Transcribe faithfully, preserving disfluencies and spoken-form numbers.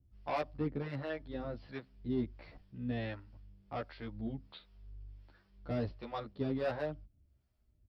आप देख रहे हैं कि यहाँ सिर्फ एक नेम एट्रीब्यूट का इस्तेमाल किया गया है।